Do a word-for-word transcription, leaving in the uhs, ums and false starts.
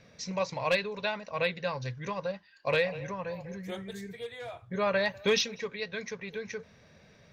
Şimdi basma. Araya doğru devam et. Arayı bir daha alacak. Yürü adaya. Araya. Yürü araya. Yürü yürü yürü. Yürü, yürü. Yürü araya. Dön şimdi köprüye. Dön köprüye. Dön köprüye.